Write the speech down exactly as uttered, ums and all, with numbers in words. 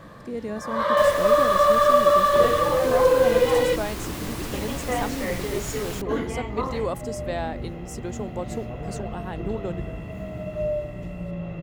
Det er det også oven på de stolte af deres virksomhed. Det er også noget, jeg har lyst til at spørge ind til, fordi hvis man endelig skal sammenligne de her situationer, så vil det jo oftest være en situation, hvor to personer har en nogenlunde